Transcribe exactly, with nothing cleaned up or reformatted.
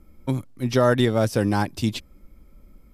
majority of us are not teaching